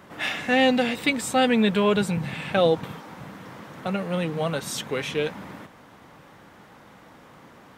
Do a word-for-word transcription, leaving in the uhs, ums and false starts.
And I think slamming the door doesn't help. I don't really want to squish it.